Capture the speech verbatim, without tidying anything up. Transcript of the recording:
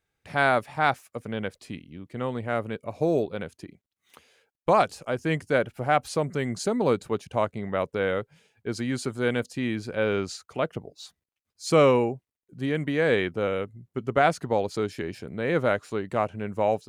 have half of an N F T. You can only have an, a whole N F T. But I think that perhaps something similar to what you're talking about there is the use of the N F Ts as collectibles. So the N B A, the the Basketball Association, they have actually gotten involved